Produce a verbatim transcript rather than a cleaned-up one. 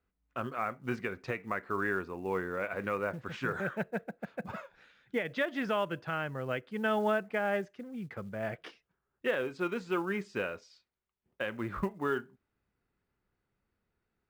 I'm, I'm this is going to take my career as a lawyer. I, I know that for sure. Yeah, judges all the time are like, you know what, guys, can we come back? Yeah, so this is a recess, and we we're